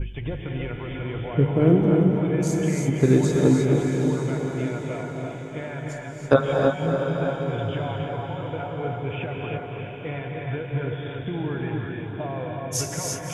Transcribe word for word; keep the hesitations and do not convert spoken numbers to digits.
To get to the University of Wyoming, it is interesante. That was the shepherd and the, the stewarding of the coach.